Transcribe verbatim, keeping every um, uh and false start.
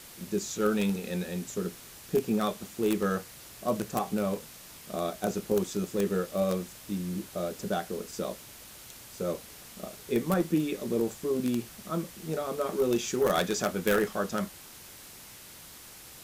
discerning and, and sort of picking out the flavor of the top note uh, as opposed to the flavor of the uh, tobacco itself. So uh, it might be a little fruity. I'm, you know, I'm not really sure. I just have a very hard time